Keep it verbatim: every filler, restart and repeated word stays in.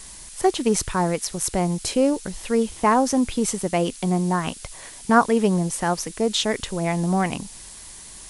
Such of these pirates will spend two or three thousand pieces of eight in a night, not leaving themselves a good shirt to wear in the morning.